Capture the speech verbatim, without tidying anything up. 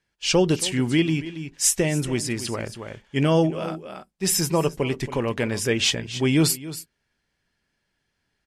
Show that you really stand with Israel. You know, uh, this is not a political organization. We use